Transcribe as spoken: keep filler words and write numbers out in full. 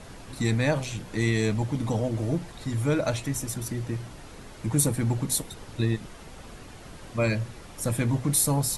qui émergent et beaucoup de grands groupes qui veulent acheter ces sociétés. Du coup, ça fait beaucoup de sens. Les... Ouais, ça fait beaucoup de sens